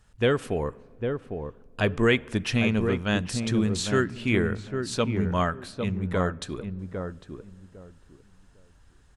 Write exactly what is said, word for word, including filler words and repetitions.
Therefore, therefore, I break the chain of events to insert here some remarks in regard to it.